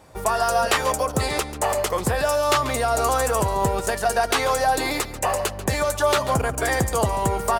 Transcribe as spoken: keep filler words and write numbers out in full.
Fala la ligo por ti, con celo mi adoro, sex atractivo de Ali, digo cholo con respeto.